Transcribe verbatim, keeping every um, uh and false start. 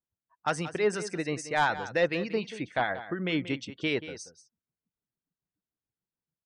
As empresas credenciadas devem identificar, por meio de etiquetas,